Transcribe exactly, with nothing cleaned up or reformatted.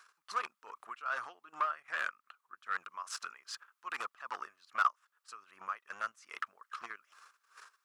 "Plain book which I hold in my hand," returned Demosthenes, putting a pebble in his mouth so that he might enunciate more clearly.